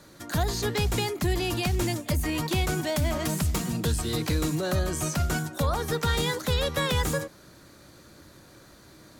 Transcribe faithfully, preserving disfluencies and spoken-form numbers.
Қажыбек пен Төлегеннің ізі екенбіз. Біз екеуміз Қозыбайын хикаясын